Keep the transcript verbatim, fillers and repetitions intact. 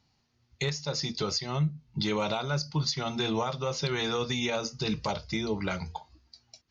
Esta situación llevará a la expulsión de Eduardo Acevedo Díaz del Partido Blanco.